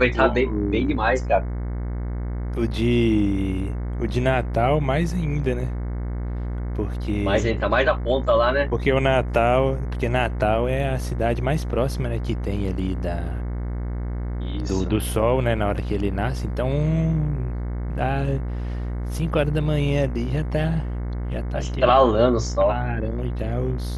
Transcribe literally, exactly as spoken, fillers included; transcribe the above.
aproveitar bem, bem demais, cara. O de. O de Natal, mais ainda, né? Porque. Mas ainda tá mais da ponta lá, né? Porque o Natal. Porque Natal é a cidade mais próxima, né? Que tem ali da. Do, do sol, né? Na hora que ele nasce. Então. Dá cinco horas da manhã ali já tá. Já tá estralando o sol. Clarão e já os,